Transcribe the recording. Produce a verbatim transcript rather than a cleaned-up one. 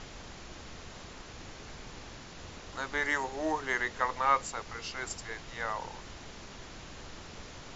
набери в гугле реинкарнация пришествие дьявола